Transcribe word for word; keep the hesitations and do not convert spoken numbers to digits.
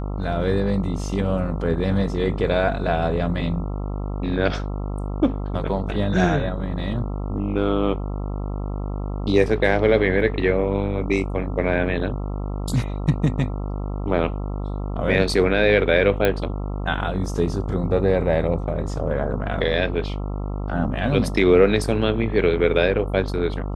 La B de bendición, pues déjeme decirle que era la A de amén. No, No confía en la A de amén, ¿eh? no. Y eso que esa fue la primera que yo di con, con la de amén, ¿no? Bueno, A me ver. dio una de verdadero o falso. Ah, y usted y sus preguntas de verdadero o falso. A ver, hágame, Que hágame. veas, socio. Hágame, hágame. Los tiburones son mamíferos, verdadero o falso, socio.